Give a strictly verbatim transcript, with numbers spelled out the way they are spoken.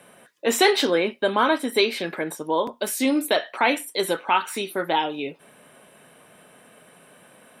Essentially, the monetization principle assumes that price is a proxy for value.